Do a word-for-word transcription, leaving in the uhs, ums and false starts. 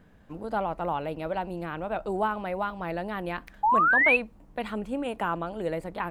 พูดตลอดตลอดอะไรเงี้ยเวลามีงานว่าแบบเออว่างไหมว่างไหมแล้วงานเนี้ยเหมือนต้องไปไปทำที่อเมริกามั้งหรืออะไรสักอย่าง